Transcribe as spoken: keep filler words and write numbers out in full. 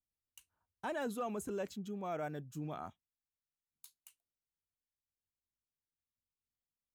Ana zuwa masallacin Juma'a ranar Juma'a.